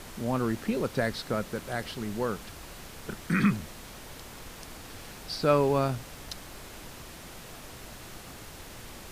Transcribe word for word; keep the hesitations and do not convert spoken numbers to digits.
want to repeal a tax cut that actually worked. So uh,